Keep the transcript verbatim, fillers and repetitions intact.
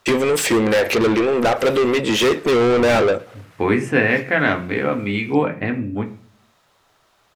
no filme, né? Aquilo ali não dá pra dormir de jeito nenhum, né, Alan? Pois é, cara, meu amigo, é muito